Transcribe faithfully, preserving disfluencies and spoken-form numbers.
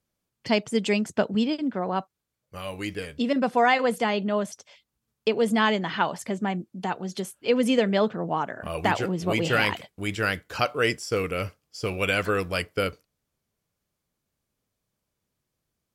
types of drinks, but we didn't grow up. Oh, we did. Even before I was diagnosed, it was not in the house because my that was just it was either milk or water. Uh, that dr- was what we, we drank. Had. We drank cut rate soda, so whatever like the